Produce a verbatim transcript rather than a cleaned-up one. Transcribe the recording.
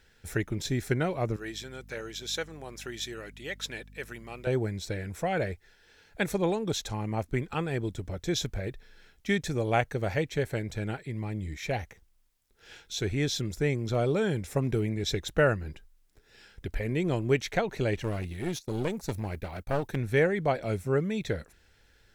frequency for no other reason that there is a seven one three zero D X net every Monday, Wednesday and Friday, and for the longest time I've been unable to participate due to the lack of a H F antenna in my new shack. So here's some things I learned from doing this experiment. Depending on which calculator I use, the length of my dipole can vary by over a meter.